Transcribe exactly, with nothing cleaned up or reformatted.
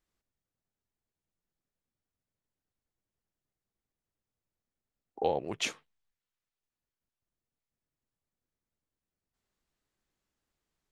O mucho.